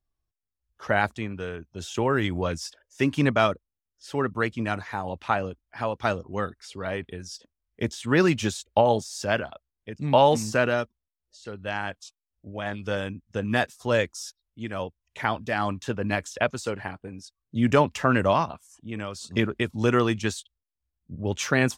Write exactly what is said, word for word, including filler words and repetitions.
crafting the the story was thinking about sort of breaking down how a pilot how a pilot works, right? Is it's really just all set up. It's mm-hmm. all set up so that when the the Netflix, you know, countdown to the next episode happens, you don't turn it off. You know, it it literally just will transfer